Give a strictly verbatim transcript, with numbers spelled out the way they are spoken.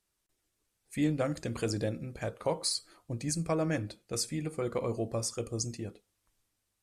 Vielen Dank dem Präsidenten Pat Cox und diesem Parlament, das viele Völker Europas repräsentiert.